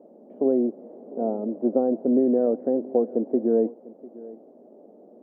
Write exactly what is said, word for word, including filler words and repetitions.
actually um, design some new narrow transport configurations.